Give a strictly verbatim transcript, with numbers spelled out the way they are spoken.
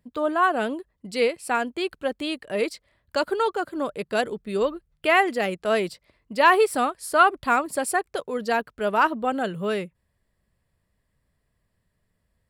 तोला रङ्ग, जे शान्तिक प्रतीक अछि, कखनो कखनो एकर उपयोग कयल जाइत अछि जाहिसँ सभठाम सशक्त ऊर्जाक प्रवाह बनल होय।